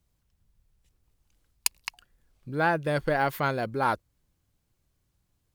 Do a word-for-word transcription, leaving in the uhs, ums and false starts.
Blaade ƒe afã le blatɔ.